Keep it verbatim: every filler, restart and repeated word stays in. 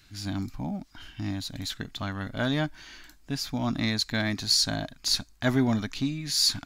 example, here's a script I wrote earlier. This one is going to set every one of the keys